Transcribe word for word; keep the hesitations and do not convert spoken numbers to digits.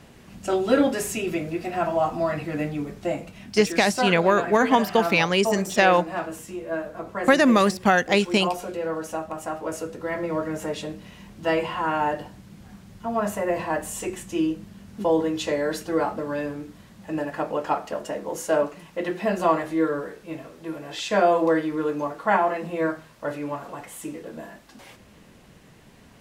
It's a little deceiving. You can have a lot more in here than you would think. Discuss, you know, we're we're homeschool families, and so a, a for the most part, I think we also did over South by Southwest with the Grammy organization. They had, I want to say they had sixty folding chairs throughout the room, and then a couple of cocktail tables. So it depends on if you're, you know, doing a show where you really want a crowd in here, or if you want it like a seated event.